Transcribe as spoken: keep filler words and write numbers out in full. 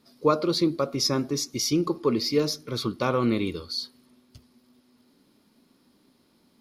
Cuatro simpatizantes y cinco policías resultaron heridos.